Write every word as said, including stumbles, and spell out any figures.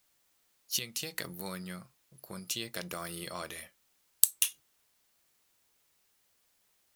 Ceng tye ka bwonyo kun tye ka donyo i ode.